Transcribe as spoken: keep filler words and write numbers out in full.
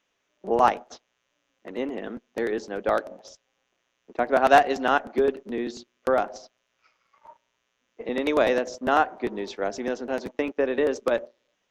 light, and in him there is no darkness. We talked about how that is not good news for us. In any way, that's not good news for us, even though sometimes we think that it is, but